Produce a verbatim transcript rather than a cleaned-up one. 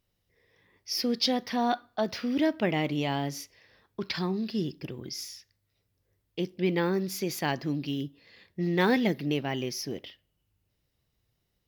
सोचा था अधूरा पड़ा रियाज़ उठाऊँगी एक रोज़, इत्मीनान से साधूँगी ना लगने वाले सुर।